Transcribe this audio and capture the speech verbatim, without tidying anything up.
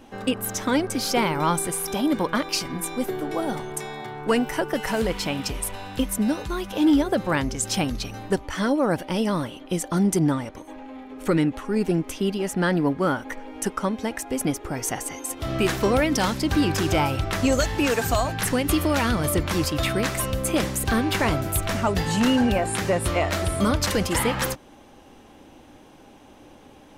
It's time to share our sustainable actions with the world. When Coca-Cola changes, it's not like any other brand is changing. The power of A I is undeniable. From improving tedious manual work to complex business processes. Before and after Beauty Day. You look beautiful. twenty-four hours of beauty tricks, tips and trends. How genius this is. March twenty-sixth.